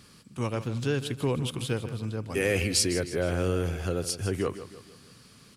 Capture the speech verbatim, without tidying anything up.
Du har repræsenteret F C K, og nu skulle du til at repræsentere Brøndby. Ja, helt sikkert. Jeg havde, havde, havde gjort